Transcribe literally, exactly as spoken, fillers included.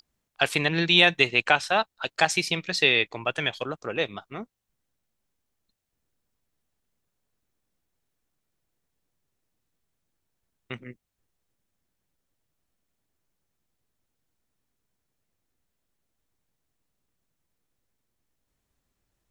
al final del día, desde casa, a- casi siempre se combate mejor los problemas, ¿no? Ujú.